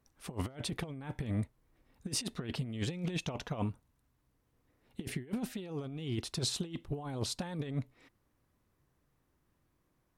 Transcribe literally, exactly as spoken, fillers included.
For vertical napping, this is breaking news english dot com. If you ever feel the need to sleep while standing,